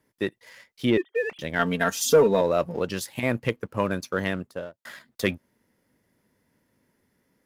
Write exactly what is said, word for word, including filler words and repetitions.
that he is finishing, I mean, are so low level. It just handpicked opponents for him to to